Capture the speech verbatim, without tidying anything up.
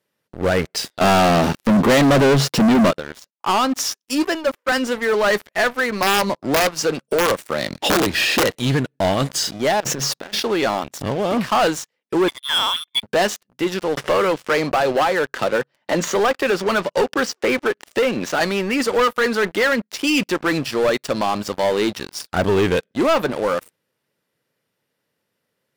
Right. Uh, from grandmothers to new mothers, aunts, even the friends of your life, every mom loves an Aura frame. Holy shit, even aunts? Yes, especially aunts. Oh, well. Because it was best digital photo frame by Wirecutter and selected as one of Oprah's favorite things. I mean, these Aura frames are guaranteed to bring joy to moms of all ages. I believe it. You have an Aura frame.